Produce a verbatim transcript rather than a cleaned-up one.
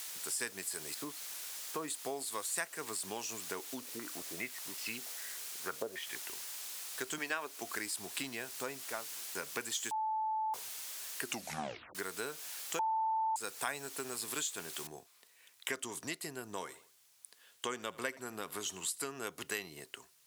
седмица на Исус, той използва всяка възможност да учи учениците си за бъдещето. Като минават покрай Смокиня, той им казва за бъдещето. Като в града, той за тайната на завръщането му. Като в дните на Ной, той наблегна на важността на бдението.